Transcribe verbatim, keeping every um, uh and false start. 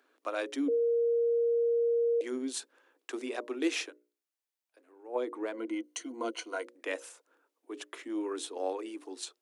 but I do use to the abolition, an heroic remedy too much like death, which cures all evils.